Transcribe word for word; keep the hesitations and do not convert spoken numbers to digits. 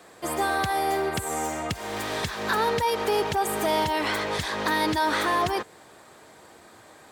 I make people stare. I know how it